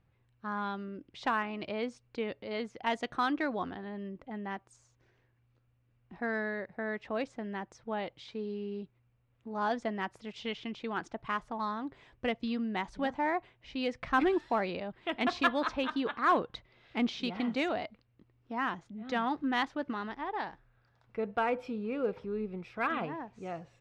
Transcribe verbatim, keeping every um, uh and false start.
um, Shine is do is as a Condor woman, and and that's her her choice, and that's what she loves, and that's the tradition she wants to pass along. But if you mess yeah. with her, she is coming for you, and she will take you out, and she yes. can do it. Yes. Yeah. Don't mess with Mama Etta. Goodbye to you if you even try. Yes. Yes.